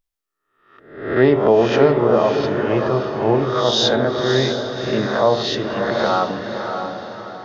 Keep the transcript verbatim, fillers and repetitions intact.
Ray Bolger wurde auf dem Friedhof Holy Cross Cemetery in Culver City begraben.